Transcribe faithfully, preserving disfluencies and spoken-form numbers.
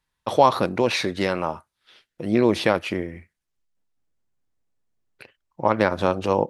花很多时间了，一路下去，花两三周。